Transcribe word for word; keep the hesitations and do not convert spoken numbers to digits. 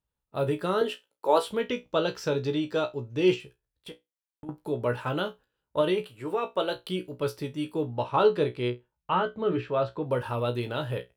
अधिकांश कॉस्मेटिक पलक सर्जरी का उद्देश्य चेहरे के रूप को बढ़ाना और एक युवा पलक की उपस्थिति को बहाल करके आत्मविश्वास को बढ़ावा देना है।